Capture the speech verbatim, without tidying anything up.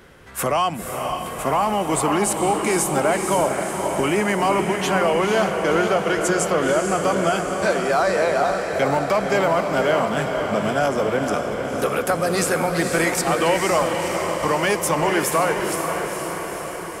Fram, Framo, ko so bili skoki, sem rekel, poli mi malo bučnega olja, ker veš, da je prek cesta oljarna tam, ne? Ja, ja, ja. Ker bom tam telemartne rejo, ne? Da me ne zabremza. Dobro, tam pa niste mogli prek skoki. A dobro, promet so mogli vstaviti.